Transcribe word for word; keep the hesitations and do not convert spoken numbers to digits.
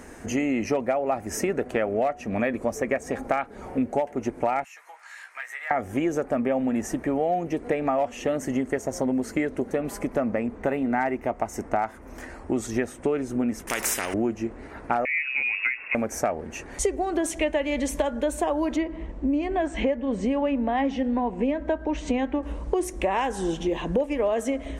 de jogar o larvicida, que é ótimo, né? Ele consegue acertar um copo de plástico, mas ele avisa também ao município onde tem maior chance de infestação do mosquito. Temos que também treinar e capacitar os gestores municipais de saúde, a de saúde. Segundo a Secretaria de Estado da Saúde, Minas reduziu em mais de noventa por cento os casos de arbovirose